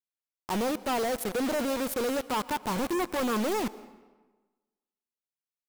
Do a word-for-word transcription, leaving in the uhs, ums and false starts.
அமெரிக்கால சுதந்திர தேவி சிலையை பார்க்க படகுல போனோமே.